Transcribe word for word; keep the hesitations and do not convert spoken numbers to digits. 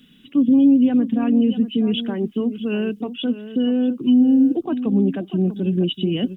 To zmieni diametralnie życie mieszkańców poprzez układ komunikacyjny, który w mieście jest.